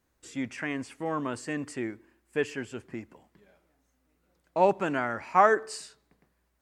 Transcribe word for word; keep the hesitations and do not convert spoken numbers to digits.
You transform us into fishers of people. Yeah. Open our hearts,